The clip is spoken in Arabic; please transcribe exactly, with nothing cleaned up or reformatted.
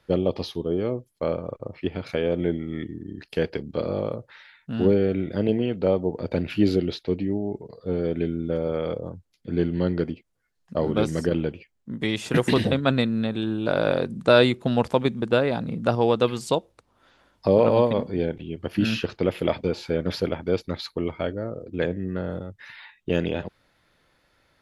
مجلة تصويرية ففيها خيال الكاتب بقى. امم. والأنمي ده بيبقى تنفيذ الاستوديو آه، لل للمانجا دي أو بس للمجلة دي. بيشرفوا دايما ان ال... ده يكون مرتبط بده، يعني ده هو ده بالظبط، ولا اه اه ممكن؟ يعني مفيش امم. اختلاف في الأحداث، هي نفس الأحداث نفس كل حاجة، لأن آه، يعني